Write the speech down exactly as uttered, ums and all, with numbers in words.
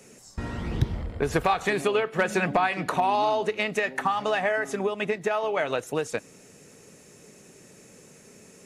This is Fox News Alert. President Biden called into Kamala Harris in Wilmington, Delaware. Let's listen.